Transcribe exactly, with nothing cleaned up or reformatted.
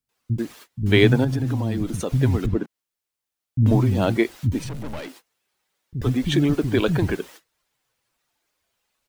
വേദനാജനകമായ ഒരു സത്യം വെളിപ്പെടുത്തി. മുറിയാകെ നിശബ്ദമായി. പ്രതീക്ഷകളുടെ തിളക്കം കെടുത്തി.